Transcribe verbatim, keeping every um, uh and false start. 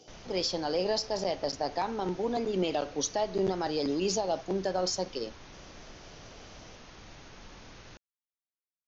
Creixen alegres casetes de camp amb una llimera al costat i una Maria Lluïsa a la punta del sequer.